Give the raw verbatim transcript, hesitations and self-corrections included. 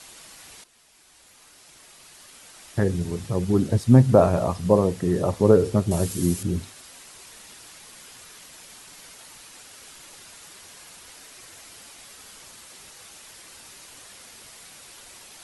حلو. طب والاسماك بقى اخبارك ايه؟ اخبار الاسماك معاك ايه فيه؟